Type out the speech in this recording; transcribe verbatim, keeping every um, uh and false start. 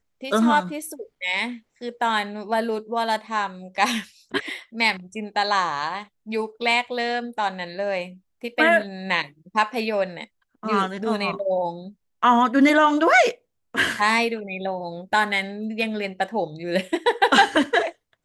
ที่ชอเออฮะบที่สุดนะคือตอนวรุธวรธรรมกับแหม่มจินตลายุคแรกเริ่มตอนนั้นเลยที่เป็ไม่นหนังภาพยนตร์น่ะอ๋ออยู่นึกออกดูในโรงอ๋อดูในโรงด้วย ใช่ดูในโรงตอนนั้นยังเรียนประถมอยู่เลย